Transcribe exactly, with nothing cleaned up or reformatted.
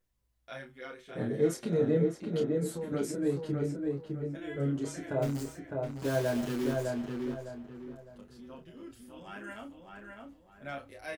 Yani eski Nedim, iki bin sonrası ve iki bin öncesi tarihçisi tarih değerlendirebiliriz.